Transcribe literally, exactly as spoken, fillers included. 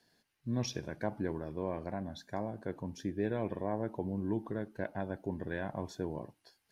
No sé de cap llaurador a gran escala que considere el rave com un lucre que ha de conrear al seu hort.